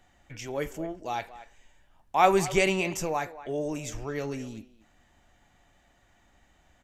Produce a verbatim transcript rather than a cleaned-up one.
joyful. Like, I was getting into like all these really